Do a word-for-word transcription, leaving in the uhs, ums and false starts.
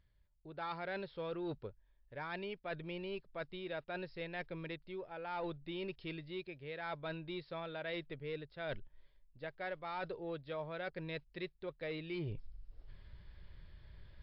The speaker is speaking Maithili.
उदाहरणस्वरूप, रानी पद्मिनीक पति रतन सेनक मृत्यु अलाउद्दीन खिलजीक घेराबन्दीसँ लड़ैत भेल छल, जकर बाद ओ जौहरक नेतृत्व कयलीह।